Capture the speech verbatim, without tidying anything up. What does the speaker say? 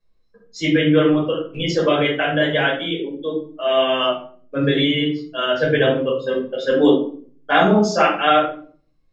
si penjual motor ini sebagai tanda jadi untuk uh, membeli uh, sepeda motor tersebut. Namun saat